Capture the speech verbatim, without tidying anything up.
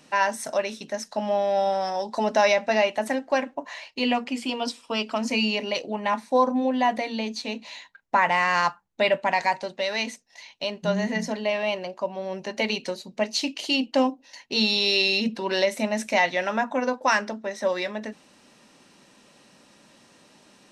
las orejitas como, como todavía pegaditas al cuerpo y lo que hicimos fue conseguirle una fórmula de leche para, pero para gatos bebés. Entonces Mm. eso le venden como un teterito súper chiquito y tú les tienes que dar, yo no me acuerdo cuánto, pues obviamente